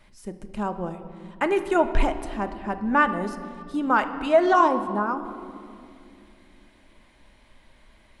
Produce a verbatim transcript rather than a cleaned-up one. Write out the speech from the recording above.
said the cowboy. "And if your pet had had manners, he might be alive now."